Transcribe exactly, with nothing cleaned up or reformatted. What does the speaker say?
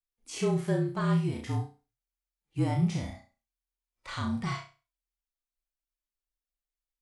秋分八月中，元稹，唐代。